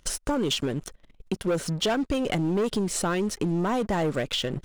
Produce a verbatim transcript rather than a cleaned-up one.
astonishment. It was jumping and making signs in my direction.